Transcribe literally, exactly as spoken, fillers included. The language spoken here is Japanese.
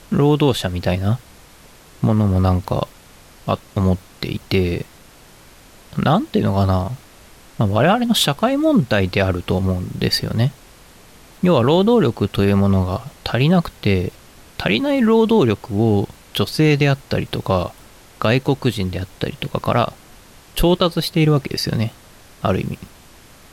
労働者みたいなものもなんかあ思っていて、なんていうのかな、まあ、我々の社会問題であると思うんですよね。要は労働力というものが足りなくて、足りない労働力を女性であったりとか外国人であったりとかから調達しているわけですよね、ある意味。